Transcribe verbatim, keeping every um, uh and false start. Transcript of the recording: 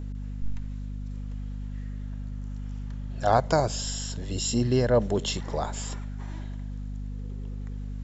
атас веселей рабочий класс.